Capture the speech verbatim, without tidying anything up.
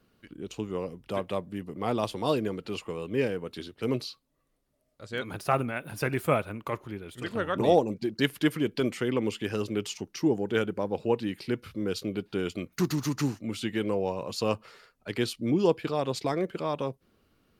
Jeg troede, vi var, der, der, vi, mig og Lars var meget enige om, at det skulle have været mere af, var Jesse Plemons. Altså, jeg... Jamen, han startede med, han sagde lige før, at han godt kunne lide det. Det kunne jeg godt lide. Nå, det, det, det er fordi, at den trailer måske havde sådan lidt struktur, hvor det her det bare var hurtige klip med sådan lidt uh, sådan du du du du musik indover, og så, I guess, mudderpirater, slangepirater,